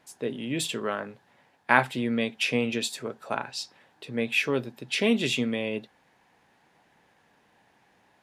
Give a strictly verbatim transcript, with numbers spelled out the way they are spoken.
that you used to run after you make changes to a class, to make sure that the changes you made